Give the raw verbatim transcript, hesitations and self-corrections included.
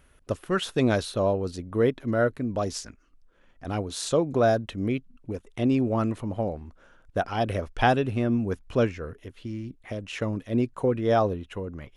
The first thing I saw was the great American bison, and I was so glad to meet with any one from home that I'd have patted him with pleasure if he had shown any cordiality toward me.